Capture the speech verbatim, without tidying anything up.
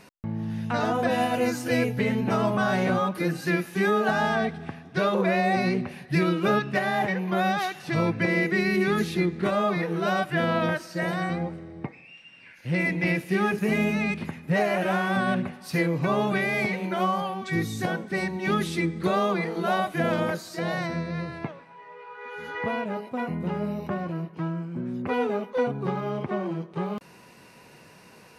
I'm better sleeping on my own, cause if you like the way you look that much, oh baby, you should go and love yourself. And if you think that I'm still holding on to something, you should go and love yourself. Ba-da-ba-ba, ba-da-ba, ba-da-ba-ba, ba-da-ba.